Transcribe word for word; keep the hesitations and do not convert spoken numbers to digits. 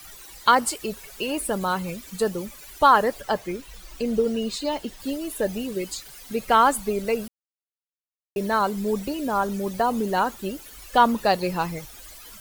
ਅੱਜ ਇੱਕ ਇਹ ਸਮਾਂ ਹੈ ਜਦੋਂ ਭਾਰਤ ਅਤੇ ਇੰਡੋਨੇਸ਼ੀਆ ਇੱਕੀਵੀਂ ਸਦੀ ਵਿੱਚ ਵਿਕਾਸ ਦੇ ਲਈ ਦੇ ਨਾਲ ਮੋਢੇ ਨਾਲ ਮੋਢਾ ਮਿਲਾ ਕੇ ਕੰਮ ਕਰ ਰਿਹਾ ਹੈ।